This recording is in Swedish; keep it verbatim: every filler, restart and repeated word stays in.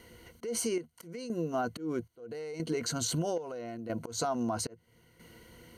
Det ser tvingat ut och det är inte liksom småleenden på samma sätt.